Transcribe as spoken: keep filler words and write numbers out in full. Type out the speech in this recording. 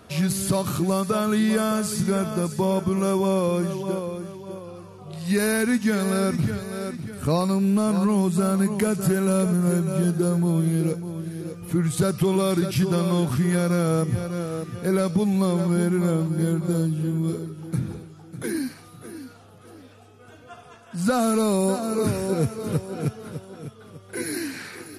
saxladan yasqarda babla vajda yeri gələr xanımdan rozanı qət eləmirəm gedəm o yerə fürsət olar ikidən oxuyaram elə bununla verirəm qardaşımı Zahra